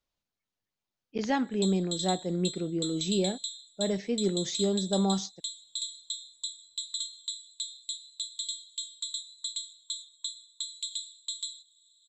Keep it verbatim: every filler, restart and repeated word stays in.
És àmpliament usat en microbiologia per a fer dilucions de mostres.